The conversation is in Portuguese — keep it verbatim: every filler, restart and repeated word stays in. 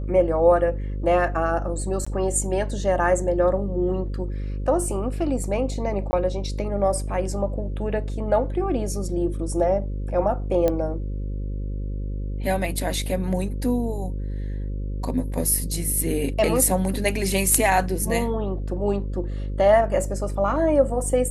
melhora, né, a, os meus conhecimentos gerais melhoram muito. Então, assim, infelizmente, né, Nicole, a gente tem no nosso país uma cultura que não prioriza os livros, né? É uma pena. Realmente, eu acho que é muito, como eu posso dizer, é eles muito, são muito negligenciados, né? Muito, muito. Até as pessoas falam, ah, eu vou ser